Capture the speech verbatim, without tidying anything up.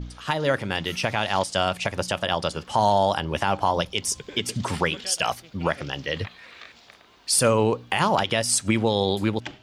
highly recommended. Check out Al stuff. Check out the stuff that Al does with Paul and without Paul. Like it's it's great stuff. Recommended. So Al, I guess we will we will